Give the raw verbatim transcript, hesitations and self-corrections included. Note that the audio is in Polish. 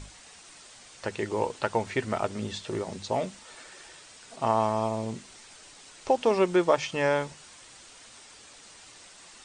takiego, taką firmę administrującą, a po to, żeby właśnie